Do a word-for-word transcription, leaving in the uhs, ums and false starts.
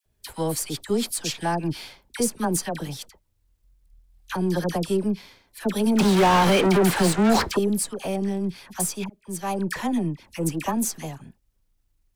darauf sich durchzuschlagen, bis man zerbricht. Andere dagegen verbringen die Jahre in dem Versuch, dem zu ähneln, was sie hätten sein können, wenn sie ganz wären.